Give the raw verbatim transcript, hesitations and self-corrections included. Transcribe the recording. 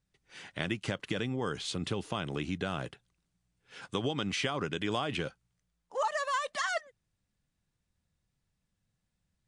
And he kept getting worse until finally he died. The woman shouted at Elijah, "What have I done?"